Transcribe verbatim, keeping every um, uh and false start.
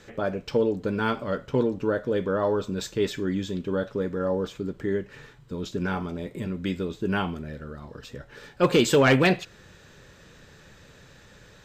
by the total, denom or total direct labor hours. In this case, we're using direct labor hours for the period. Those denominate, and it would be those denominator hours here. Okay, so I went